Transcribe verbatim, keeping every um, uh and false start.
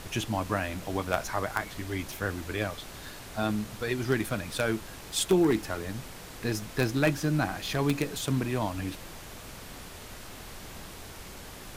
just my brain or whether that's how it actually reads for everybody else. Um, but it was really funny. So storytelling, there's there's legs in that. Shall we get somebody on who's